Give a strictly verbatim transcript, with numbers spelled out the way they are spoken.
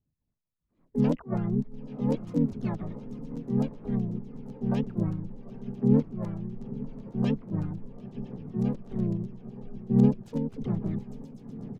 Make one, make two together. Make three, make one, make one, make one, make three, make two together.